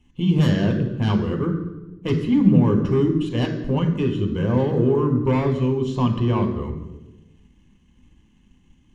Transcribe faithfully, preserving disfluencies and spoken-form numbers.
He had, however, a few more troops at Point Isabel or Brazos Santiago.